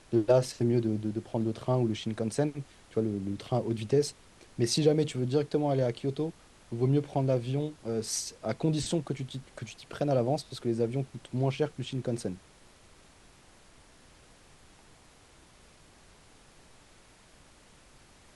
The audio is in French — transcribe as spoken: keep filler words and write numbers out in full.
là, c'est mieux de, de- de prendre le train ou le Shinkansen, tu vois, le, le train à haute vitesse. Mais si jamais tu veux directement aller à Kyoto, vaut mieux prendre l'avion euh, s- à condition que tu t'y que tu t'y prennes à l'avance parce que les avions coûtent moins cher que le Shinkansen.